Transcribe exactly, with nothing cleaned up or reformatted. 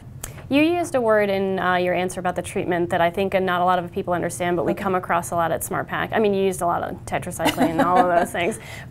You used a word in uh, your answer about the treatment that I think not a lot of people understand, but we okay. come across a lot at SmartPak. I mean, you used a lot of tetracycline and all of those things.